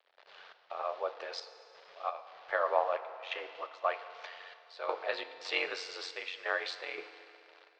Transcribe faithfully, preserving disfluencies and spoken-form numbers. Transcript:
uh, what this uh, parabolic shape looks like. So as you can see, this is a stationary state.